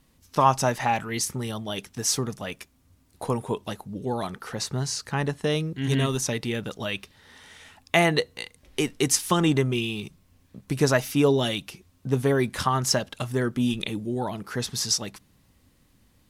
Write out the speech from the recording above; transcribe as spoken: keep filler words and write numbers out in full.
thoughts I've had recently on like this sort of like quote unquote like war on Christmas kind of thing. Mm-hmm. You know, this idea that like, and it, it's funny to me because I feel like the very concept of there being a war on Christmas is like